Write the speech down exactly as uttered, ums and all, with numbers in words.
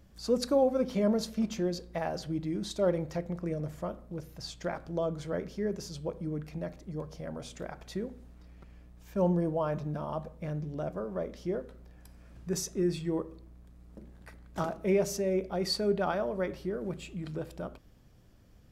So let's go over the camera's features as we do, starting technically on the front with the strap lugs right here. This is what you would connect your camera strap to. Film rewind knob and lever right here. This is your uh, A S A I S O dial right here, which you lift up.